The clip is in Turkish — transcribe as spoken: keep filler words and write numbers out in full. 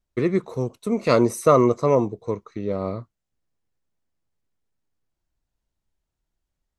Öyle bir korktum ki hani size anlatamam bu korkuyu ya.